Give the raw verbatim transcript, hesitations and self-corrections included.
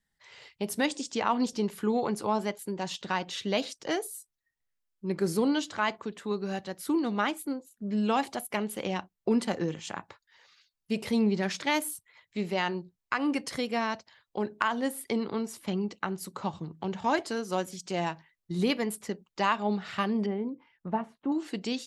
Jetzt möchte ich dir auch nicht den Floh ins Ohr setzen, dass Streit schlecht ist. Eine gesunde Streitkultur gehört dazu, nur meistens läuft das Ganze eher unterirdisch ab. Wir kriegen wieder Stress, wir werden angetriggert und alles in uns fängt an zu kochen. Und heute soll sich der Lebenstipp darum handeln, was du für dich